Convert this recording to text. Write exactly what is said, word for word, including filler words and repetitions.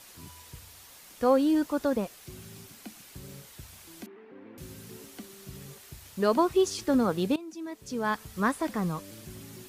ということで、ロボフィッシュとのリベンジマッチはまさかの